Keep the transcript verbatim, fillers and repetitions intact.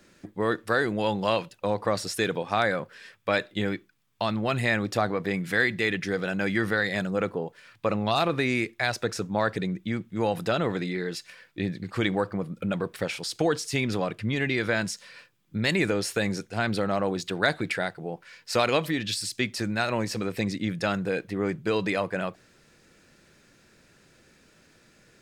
We're very well loved all across the state of Ohio. But, you know, on one hand, we talk about being very data-driven. I know you're very analytical, but a lot of the aspects of marketing that you, you all have done over the years, including working with a number of professional sports teams, a lot of community events, many of those things at times are not always directly trackable. So I'd love for you to just to speak to not only some of the things that you've done to, to really build the Elk and Elk